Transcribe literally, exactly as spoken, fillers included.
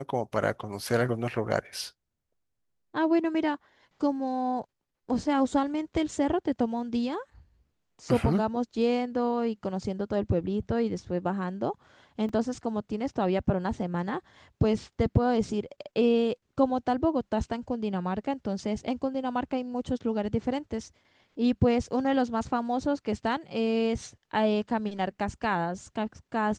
¿no? Como para conocer algunos lugares. Ah, bueno, mira, como, o sea, usualmente el cerro te toma un día, Ujú. supongamos yendo y conociendo todo el pueblito y después bajando. Entonces, como tienes todavía para una semana, pues te puedo decir, eh, como tal Bogotá está en Cundinamarca, entonces en Cundinamarca hay muchos lugares diferentes. Y pues uno de los más famosos que están es eh, caminar cascadas. Cascadas